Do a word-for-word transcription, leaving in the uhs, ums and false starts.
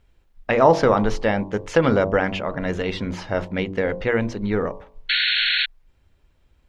I also understand that similar branch organizations have made their appearance in Europe.